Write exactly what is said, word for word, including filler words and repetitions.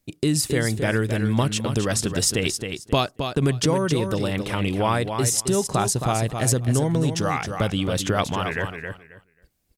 is faring better than much of the rest of the state, but the majority of the land countywide is still classified as abnormally dry by the U S Drought Monitor.